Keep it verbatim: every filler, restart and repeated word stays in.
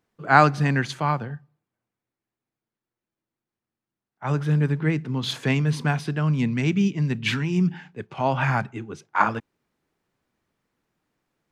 Alexander's father. Alexander the Great, the most famous Macedonian. Maybe in the dream that Paul had, it was Alexander.